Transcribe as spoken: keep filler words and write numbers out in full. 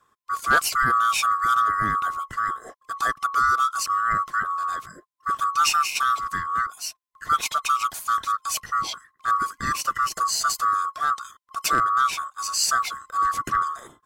If that's the nation running away to volcano, adaptability is more important than ever. When conditions change within minutes, good strategic thinking is crucial, and with each degree consistent and important, determination is essential in overcoming them.